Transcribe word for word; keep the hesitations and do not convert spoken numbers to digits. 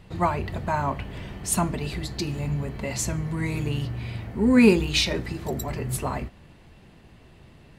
write about somebody who's dealing with this and really, really show people what it's like.